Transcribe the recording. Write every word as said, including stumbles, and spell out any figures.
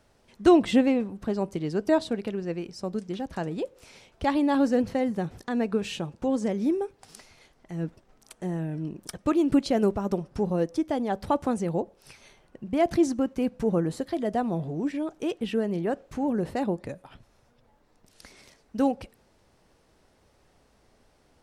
Donc, je vais vous présenter les auteurs sur lesquels vous avez sans doute déjà travaillé. Karina Rosenfeld, à ma gauche, pour Zalim. Euh, euh, Pauline Pucciano, pardon, pour euh, Titania trois point zéro. Béatrice Beauté pour Le secret de la dame en rouge. Et Joanne Elliott pour Le fer au cœur. Donc,